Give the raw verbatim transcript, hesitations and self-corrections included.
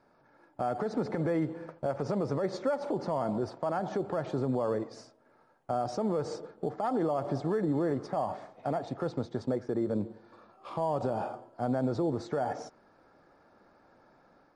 Uh, Christmas can be, uh, for some of us, a very stressful time. There's financial pressures and worries. Uh, some of us, well, family life is really, really tough. And actually Christmas just makes it even harder. And then there's all the stress.